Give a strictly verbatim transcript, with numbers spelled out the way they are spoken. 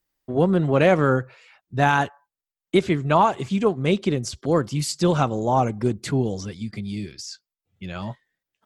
woman, whatever, that if you're not, if you don't make it in sports, you still have a lot of good tools that you can use, you know?